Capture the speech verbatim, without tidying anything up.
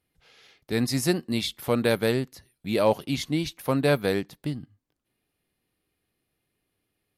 Denn sie sind nicht von der Welt, wie auch ich nicht von der Welt bin.